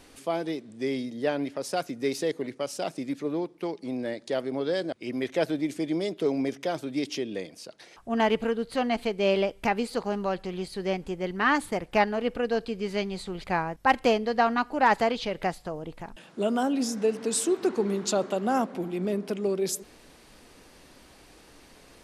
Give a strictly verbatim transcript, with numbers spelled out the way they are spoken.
Fare degli anni passati, dei secoli passati, riprodotto in chiave moderna. Il mercato di riferimento è un mercato di eccellenza. Una riproduzione fedele che ha visto coinvolto gli studenti del master che hanno riprodotto i disegni sul C A D, partendo da un'accurata ricerca storica. L'analisi del tessuto è cominciata a Napoli, mentre lo rest-